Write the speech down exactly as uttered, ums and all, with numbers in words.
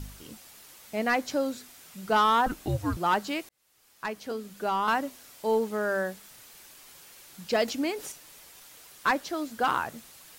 And I chose God over logic. I chose God over judgment. I chose God.